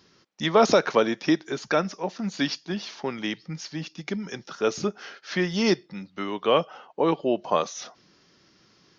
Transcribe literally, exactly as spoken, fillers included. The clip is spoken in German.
Die Wasserqualität ist ganz offensichtlich von lebenswichtigem Interesse für jeden Bürger Europas.